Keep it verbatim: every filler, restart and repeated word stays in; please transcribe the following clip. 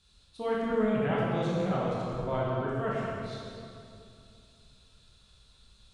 So I threw in half a dozen cows to provide the refreshments.